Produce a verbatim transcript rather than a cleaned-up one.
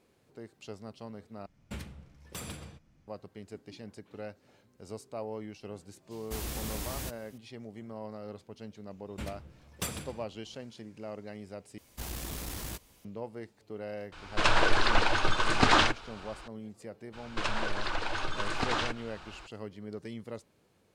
Tych przeznaczonych na to pięćset tysięcy, które zostało już rozdysponowane. Dzisiaj mówimy o rozpoczęciu naboru dla stowarzyszeń, czyli dla organizacji fundowych, które własną inicjatywą, w tworzeniu, jak już przechodzimy do tej infrastruktury.